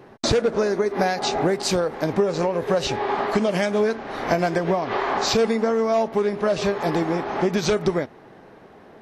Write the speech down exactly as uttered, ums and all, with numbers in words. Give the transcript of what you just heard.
Serbia played a great match, great serve, and put us a lot of pressure. Could not handle it, and then they won. Serving very well, putting pressure, and they, they deserved the win.